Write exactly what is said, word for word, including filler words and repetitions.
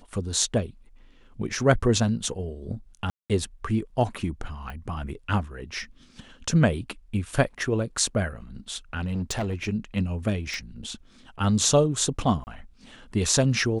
for the state, which represents all and is preoccupied by the average, to make effectual experiments and intelligent innovations, and so supply the essential